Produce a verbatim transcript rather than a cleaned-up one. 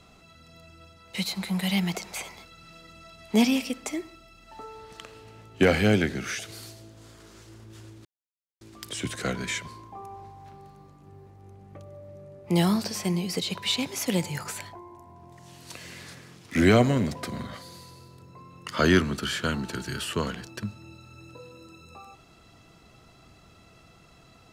Bütün gün göremedim seni. Nereye gittin? Yahya ile görüştüm. Süt kardeşim. Ne oldu, seni üzecek bir şey mi söyledi yoksa? Rüyamı anlattım ona. Hayır mıdır, şer midir diye sual ettim.